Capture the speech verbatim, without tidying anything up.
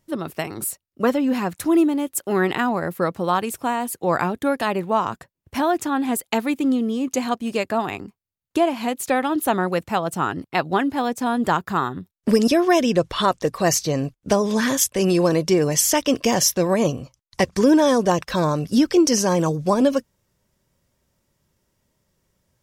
of things. Whether you have twenty minutes or an hour for a Pilates class or outdoor guided walk, Peloton has everything you need to help you get going. Get a head start on summer with Peloton at one peloton dot com. When you're ready to pop the question, the last thing you want to do is second guess the ring. At Blue Nile dot com, you can design a one of a